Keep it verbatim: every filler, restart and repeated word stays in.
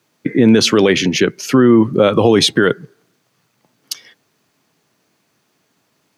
in this relationship through uh, the Holy Spirit.